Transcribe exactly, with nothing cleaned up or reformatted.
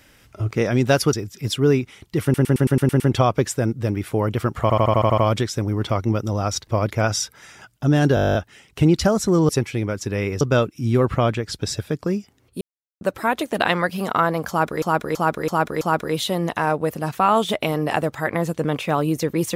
Okay, I mean, that's what it's, it's really different, different, different, different, different topics than, than before, different pro- projects than we were talking about in the last podcast. Amanda, can you tell us a little what's interesting about today is about your project specifically? The project that I'm working on in collabor- collabor- collabor- collabor- collaboration uh, with Lafarge and other partners at the Montreal User Research